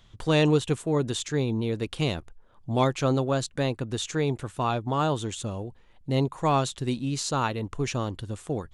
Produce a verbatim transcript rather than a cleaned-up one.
The plan was to ford the stream near the camp, march on the west bank of the stream for five miles or so, then cross to the east side and push on to the fort.